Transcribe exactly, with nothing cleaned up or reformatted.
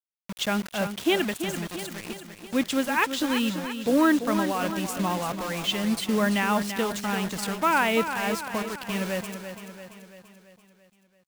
chunk of cannabis industry, which was actually born from a lot of these small operations who are now still trying to survive as corporate cannabis